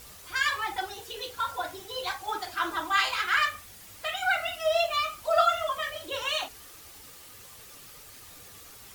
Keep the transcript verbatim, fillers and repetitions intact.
ถ้ามันจะมีชีวิตครอบครัวที่นี่แล้วกูจะทำทำไมล่ะฮะก็นี่มันไม่ดีไงกูรู้อยู่ว่ามันไม่ดี